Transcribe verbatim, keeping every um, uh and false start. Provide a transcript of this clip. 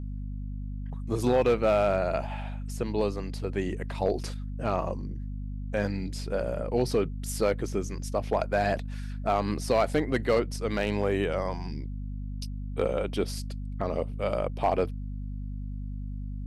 there's a lot of uh, symbolism to the occult, um, and uh, also circuses and stuff like that. Um, so I think the goats are mainly um, uh, just kind of uh, part of